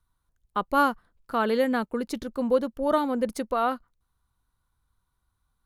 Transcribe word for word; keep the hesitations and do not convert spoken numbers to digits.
அப்பா, காலையில நான் குளிச்சிட்டு இருக்கும்போது பூரான் வந்துடுச்சுப்பா.